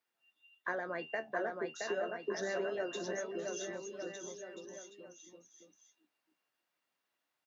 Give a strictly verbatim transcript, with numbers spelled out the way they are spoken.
A la meitat de la cocció poseu-hi els musclos.